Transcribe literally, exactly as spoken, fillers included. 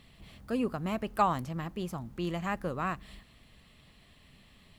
ก็อยู่กับแม่ไปก่อนใช่ไหมปีสองปีแล้วถ้าเกิดว่า